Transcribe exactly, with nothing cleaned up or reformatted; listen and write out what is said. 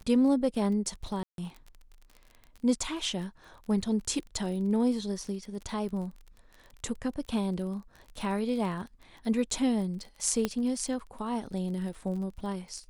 Dimmler began to play. Natasha went on tiptoe noiselessly to the table, took up a candle, carried it out, and returned, seating herself quietly in her former place.